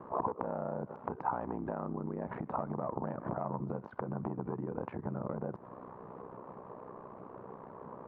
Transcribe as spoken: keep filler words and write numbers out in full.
uh, the timing down when we actually talk about ramp problems. That's going to be the video that you're going to, or that's